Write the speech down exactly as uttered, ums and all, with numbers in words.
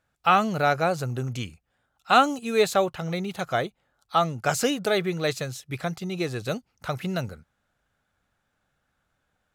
आं रागा जोंदों दि आं इउ एस आव थांनायनि थाखाय आं गासै ड्राइभिं लाइसेन्स बिखान्थिनि गेजेरजों थांफिननांगोन।